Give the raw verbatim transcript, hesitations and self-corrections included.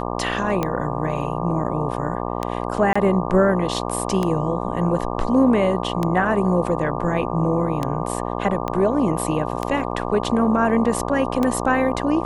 tire array, moreover, clad in burnished steel and with plumage nodding over their bright morions, had a brilliancy of effect which no modern display can aspire to equal.